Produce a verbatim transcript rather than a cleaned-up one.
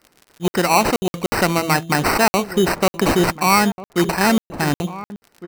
You could also work with someone like myself who focuses on retirement planning